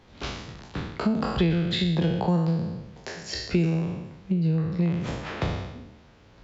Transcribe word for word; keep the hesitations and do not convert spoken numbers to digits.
Как приручить дракона? Зацепила. Видеоклип.